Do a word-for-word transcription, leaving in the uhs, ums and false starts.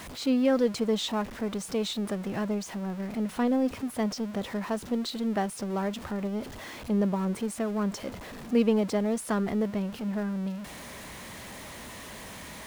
She yielded to the shocked protestations of the others, however, and finally consented that her husband should invest a large part of it in the bonds he so wanted, leaving a generous sum in the bank in her own name.